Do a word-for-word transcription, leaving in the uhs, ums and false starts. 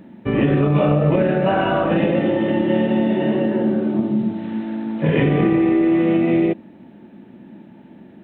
Give up without end. Hey.